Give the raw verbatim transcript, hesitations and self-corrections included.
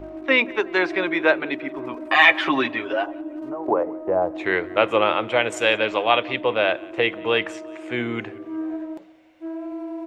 think that there's going to be that many people who actually do that. No way. Yeah, true. That's what I'm trying to say. There's a lot of people that take Blake's food